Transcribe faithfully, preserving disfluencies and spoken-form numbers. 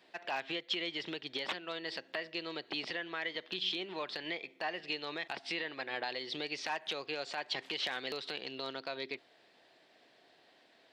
काफी अच्छी रही, जिसमें कि जेसन रॉय ने सत्ताईस गेंदों में तीस रन मारे, जबकि शेन वॉटसन ने इकतालीस गेंदों में अस्सी रन बना डाले, जिसमें कि सात चौके और सात छक्के शामिल। दोस्तों इन दोनों का विकेट